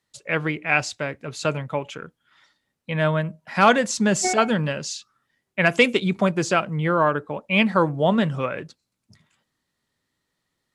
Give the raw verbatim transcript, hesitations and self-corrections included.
every aspect of Southern culture, you know, and how did Smith's Southernness, and I think that you point this out in your article, and her womanhood